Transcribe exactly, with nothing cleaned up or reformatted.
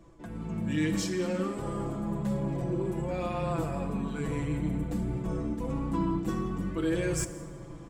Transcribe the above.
E te amo além. Presta